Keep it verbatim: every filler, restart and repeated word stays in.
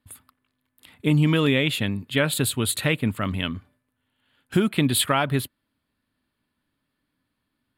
In humiliation, justice was taken from him. Who can describe his